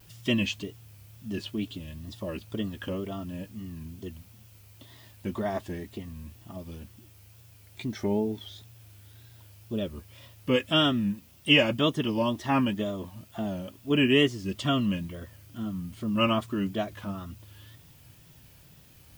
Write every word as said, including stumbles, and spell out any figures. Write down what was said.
finished it this weekend as far as putting the code on it and the the graphic and all the controls, whatever. But um yeah, I built it a long time ago. Uh, what it is is a tone mender um, from runoff groove dot com.